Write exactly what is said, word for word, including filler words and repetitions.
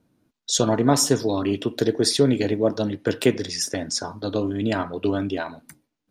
Sono rimaste fuori tutte le questioni che riguardano il perché dell'esistenza, da dove veniamo, dove andiamo.